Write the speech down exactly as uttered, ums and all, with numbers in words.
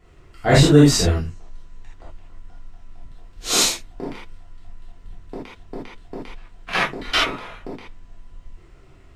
I should leave soon.